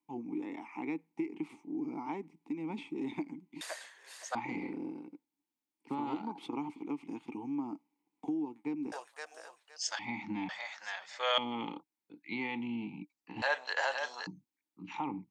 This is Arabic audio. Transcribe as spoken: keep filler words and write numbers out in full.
هم يعني حاجات تقرف وعادي الدنيا ماشية يعني. صحيح. آآ ف فهُم بصراحة في الأول وفي الآخر هُم قوة جامدة أوي. صحيح نعم. ف يعني هاد هاد الحرب